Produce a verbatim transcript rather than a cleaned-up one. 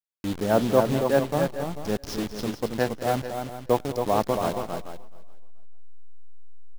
Sie werden doch nicht etwa, setzte ich zum Protest an, doch es war bereit.